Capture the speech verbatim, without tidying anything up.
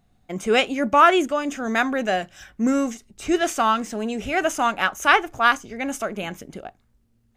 into it, your body's going to remember the moves to the song. So when you hear the song outside of class, you're going to start dancing to it.